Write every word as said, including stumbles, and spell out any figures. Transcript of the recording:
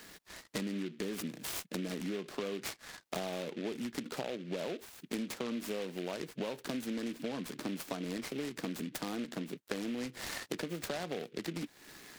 and in your business, and that you approach uh, what you could call wealth in terms of life. Wealth comes in many forms. It comes financially, it comes in time, it comes with family, it comes with travel. It could be